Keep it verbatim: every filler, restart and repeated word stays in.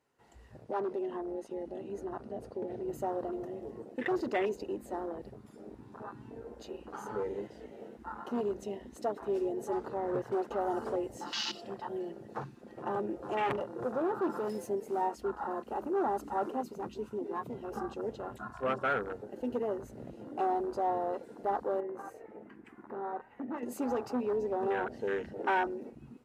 Ronnie Big and Hungry was here, but he's not, but that's cool. We're having a salad anyway. Who comes to Denny's to eat salad? Jeez. Canadians. Canadians, yeah. Stealth Canadians in a car with North Carolina plates. Shh, don't tell anyone. Um, and where have we been since last we podcast? I think the last podcast was actually from the Waffle House in Georgia. Last I remember. I think it is. And uh, that was, God, it seems like two years ago now. Yeah, seriously. Um,